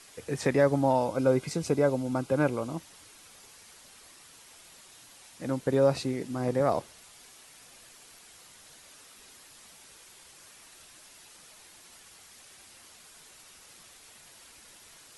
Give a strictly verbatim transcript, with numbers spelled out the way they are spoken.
sería como, lo difícil sería como mantenerlo, ¿no? En un periodo así más elevado.